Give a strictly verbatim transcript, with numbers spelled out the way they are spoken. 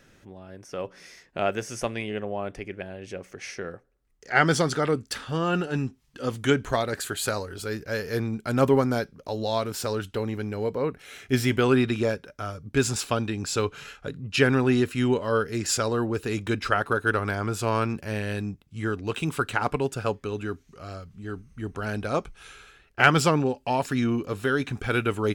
line. So uh, this is something you're going to want to take advantage of for sure. Amazon's got a ton of good products for sellers. I, I, and another one that a lot of sellers don't even know about is the ability to get uh, business funding. So uh, generally, if you are a seller with a good track record on Amazon and you're looking for capital to help build your uh, your your brand up, Amazon will offer you a very competitive rate